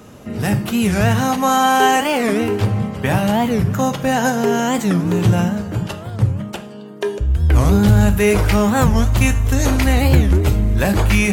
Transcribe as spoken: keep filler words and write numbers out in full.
Lucky है हमारे प्यार को प्यार मिला। हाँ देखो हम कितने लकी